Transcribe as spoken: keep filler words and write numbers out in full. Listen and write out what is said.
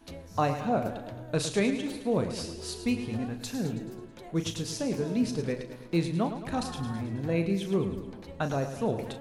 I heard a stranger's voice speaking in a tone which, to say the least of it, is not customary in a lady's room, and I thought